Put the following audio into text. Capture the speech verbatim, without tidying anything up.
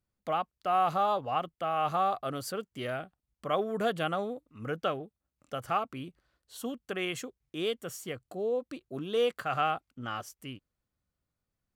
प्राप्ताः वार्ताः अनुसृत्य प्रौढजनौ मृतौ, तथापि सूत्रेषु एतस्य कोऽपि उल्लेखः नास्ति।